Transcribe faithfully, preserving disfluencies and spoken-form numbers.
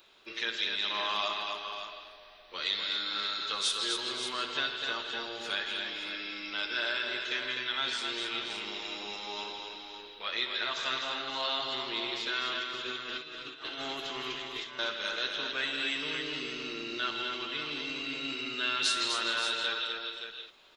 كثيرا وإن تصبروا وتتقوا فإن ذلك من عزم الأمور وإذ أخذ الله ميثاق أوتوا الكتاب لتبيننه للناس ولا